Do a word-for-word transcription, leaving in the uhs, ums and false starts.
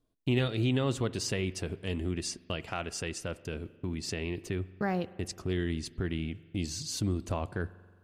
He know he knows what to say to and who to like how to say stuff to who he's saying it to. Right. It's clear he's pretty he's a smooth talker.